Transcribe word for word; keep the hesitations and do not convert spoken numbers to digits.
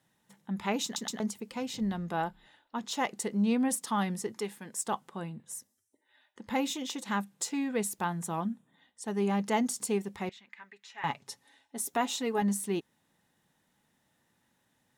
and patient identification number are checked at numerous times at different stop points. The patient should have two wristbands on, so the identity of the patient can be checked, especially when asleep.